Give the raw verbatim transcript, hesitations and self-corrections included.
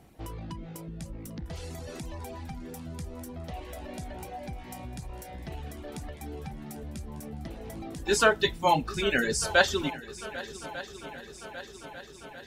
This Arctic Foam Cleaner is specially, especially, especially, especially, especially, especially